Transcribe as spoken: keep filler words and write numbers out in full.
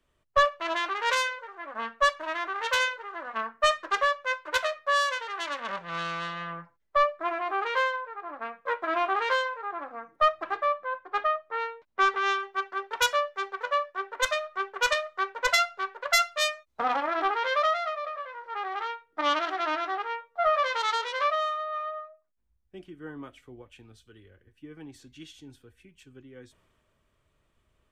Thank you very much for watching this video. If you have any suggestions for future videos,